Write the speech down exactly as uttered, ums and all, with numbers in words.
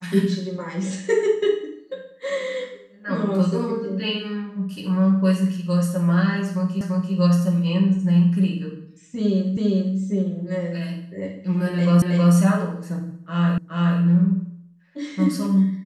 Triste demais. Não, todo Nossa, eu mundo fiquei. tem um, que- uma coisa que gosta mais, uma que, uma que gosta menos, né? Incrível. Sim, sim, sim, né? É, É, o meu negócio, negócio é a louça. Ai, ai, não, não sou.